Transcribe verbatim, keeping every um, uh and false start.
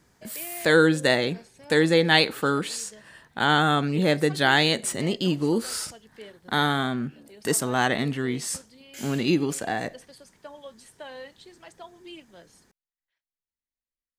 Thursday. Thursday night first. Um, you have the Giants and the Eagles. Um, there's a lot of injuries on the Eagles side.